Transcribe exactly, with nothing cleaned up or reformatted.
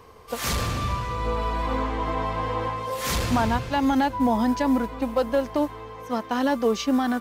मनातल्या मनात मोहनच्या मृत्यूबद्दल तो स्वतःला दोषी मानत